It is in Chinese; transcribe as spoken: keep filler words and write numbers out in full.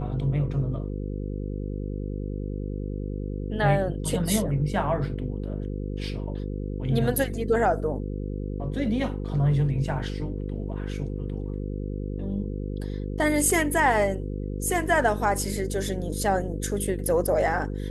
啊都没有这么冷。那好像没有零下二十度的时候。你们最低多少度？哦，最低可能也就零下十五度吧，十五六度吧。嗯，但是现在现在的话，其实就是你像你出去走走呀。